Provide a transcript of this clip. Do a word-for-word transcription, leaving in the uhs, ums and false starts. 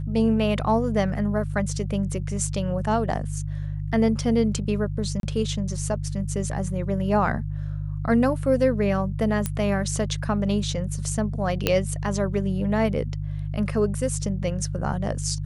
being made all of them in reference to things existing without us, and intended to be representations of substances as they really are, are no further real than as they are such combinations of simple ideas as are really united, and coexist in things without us,